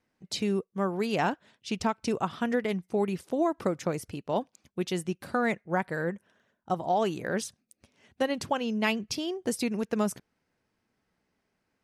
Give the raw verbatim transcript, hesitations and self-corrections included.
to Maria, she talked to one hundred forty-four pro-choice people, which is the current record of all years. Then in twenty nineteen, the student with the most